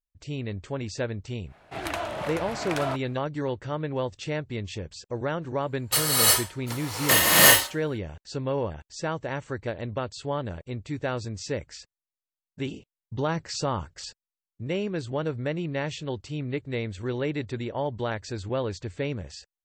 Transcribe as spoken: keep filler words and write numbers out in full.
and twenty seventeen. They also won the inaugural Commonwealth Championships, a round-robin tournament between New Zealand, Australia, Samoa, South Africa and Botswana in two thousand six. The Black Sox name is one of many national team nicknames related to the All Blacks as well as to famous